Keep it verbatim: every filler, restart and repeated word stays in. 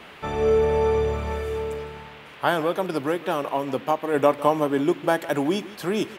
Hi and welcome to the breakdown on the Papare dot com, where we look back at week three